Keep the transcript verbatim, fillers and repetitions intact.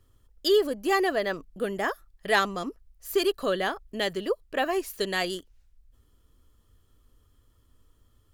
ఈ ఉద్యానవనం గుండా రామ్మం, సిరిఖోలా నదులు ప్రవహిస్తున్నాయి.